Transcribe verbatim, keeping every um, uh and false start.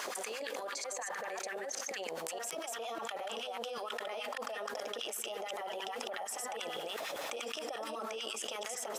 तेल और छह सात बड़े चम्मच क्रीम लें। सबसे पहले हम कढ़ाई लेंगे और कढ़ाई को गर्म करके इसके अंदर डालेंगे थोड़ा सा तेल लें। तेल के गर्म होते ही इसके अंदर